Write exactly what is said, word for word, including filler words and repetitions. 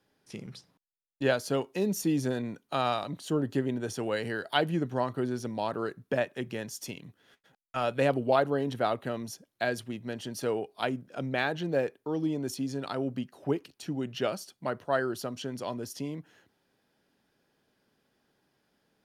teams. Yeah, so in season, uh, I'm sort of giving this away here. I view the Broncos as a moderate bet against team. Uh, they have a wide range of outcomes, as we've mentioned. So I imagine that early in the season, I will be quick to adjust my prior assumptions on this team.